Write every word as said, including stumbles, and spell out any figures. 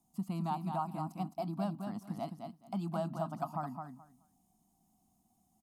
to say Matthew Dawkins and Eddie Webb first, because Eddie Webb sounds like a hard